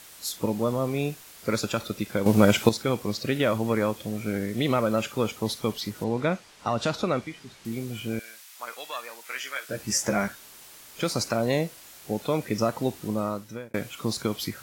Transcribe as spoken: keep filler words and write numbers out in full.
s problémami, ktoré sa často týkajú možno aj školského prostredia a hovoria o tom, že my máme na škole školského psychologa, ale často nám píšu s tým, že majú obavy alebo prežívajú taký strach. Čo sa stane potom, keď zaklopú na dvere školského psychologa?